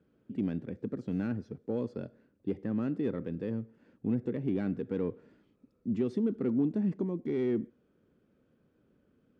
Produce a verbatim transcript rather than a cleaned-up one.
íntima entre este personaje, su esposa y este amante, y de repente es una historia gigante. Pero yo, si me preguntas, es como que